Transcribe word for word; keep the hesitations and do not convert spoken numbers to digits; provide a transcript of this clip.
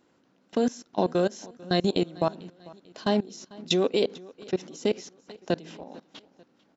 first August nineteen eighty-one. Time is zero eight fifty-six thirty-four.